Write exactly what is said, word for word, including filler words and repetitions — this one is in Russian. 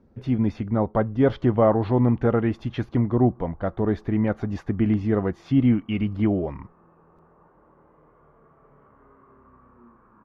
Активный сигнал поддержки вооруженным террористическим группам, которые стремятся дестабилизировать Сирию и регион.